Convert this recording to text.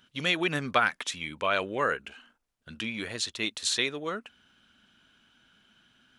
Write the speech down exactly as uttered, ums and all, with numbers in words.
You may win him back to you by a word. And do you hesitate to say the word?